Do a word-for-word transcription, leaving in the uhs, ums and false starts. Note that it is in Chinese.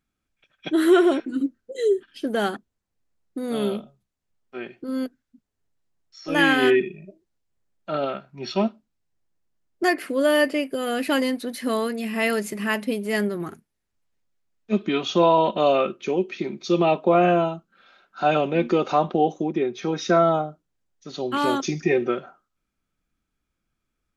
是的，嗯嗯，对，嗯，所那以呃，你说。那除了这个少年足球，你还有其他推荐的吗？就比如说呃，九品芝麻官啊，还有那个唐伯虎点秋香啊，这种比较啊，经典的。